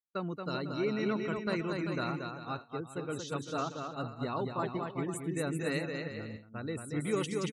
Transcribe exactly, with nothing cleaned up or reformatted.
ಸುತ್ತಮುತ್ತ ಏನೇನೋ ಕಟ್ತಾ ಇರೋದ್ರಿಂದ ಆ ಕೆಲಸಗಳ ಶಬ್ದ ಅದ್ಯಾವ ಪಾಟಿ ಕೇಳಿಸ್ತಿದೆ ಅಂದ್ರೆ ತಲೆ ಸಿಡಿಯೋಷ್ಟು